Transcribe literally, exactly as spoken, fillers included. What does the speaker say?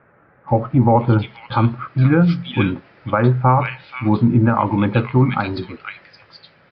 Auch die Worte Kampfspiele und Wallfahrt wurden in der Argumentation eingesetzt.